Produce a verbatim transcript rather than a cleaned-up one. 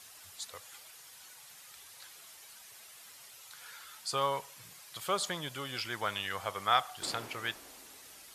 stuff. So the first thing you do usually when you have a map, you center it,